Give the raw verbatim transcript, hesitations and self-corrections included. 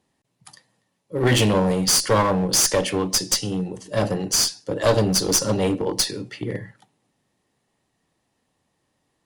Originally, Strong was scheduled to team with Evans, but Evans was unable to appear.